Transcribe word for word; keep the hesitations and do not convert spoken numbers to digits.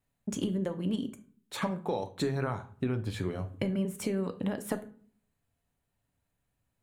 even though we need. 참고 억제해라 이런 뜻이고요. It means to you know, sub-